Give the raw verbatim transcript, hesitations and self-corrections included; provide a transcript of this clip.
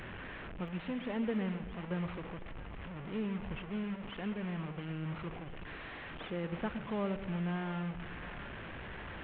מרגישים שאין ביניהם הרבה מחלוקות. יודעים, חושבים שאין ביניהם הרבה מחלוקות. שבסך הכל התמונה